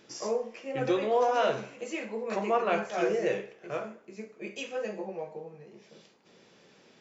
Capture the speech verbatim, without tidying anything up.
okay lah don't make cost lah is it you go home and take the next one is it is it is it we eat first then go home or go home then eat first